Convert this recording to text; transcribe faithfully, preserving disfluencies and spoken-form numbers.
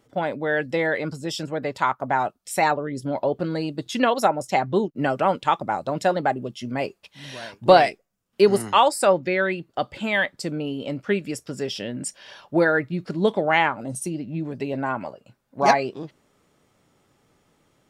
point where they're in positions where they talk about salaries more openly, but you know, it was almost taboo. No, don't talk about, don't tell anybody what you make. Right. But right. it was mm. also very apparent to me in previous positions where you could look around and see that you were the anomaly, right? Yep.